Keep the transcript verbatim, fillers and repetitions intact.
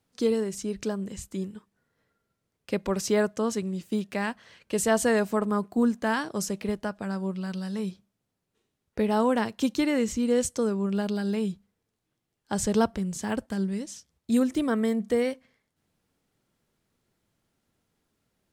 quiere decir clandestino, que por cierto significa que se hace de forma oculta o secreta para burlar la ley. Pero ahora, ¿qué quiere decir esto de burlar la ley? ¿Hacerla pensar, tal vez? Y últimamente